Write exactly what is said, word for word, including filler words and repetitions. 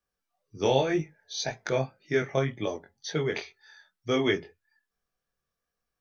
Ddoe seco hirhoedlog tywyll, fywyd.